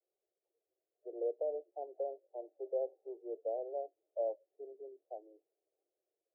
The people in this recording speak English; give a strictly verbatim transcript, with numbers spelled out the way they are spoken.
The latter is sometimes considered to be a dialect of Sindhi Tamil.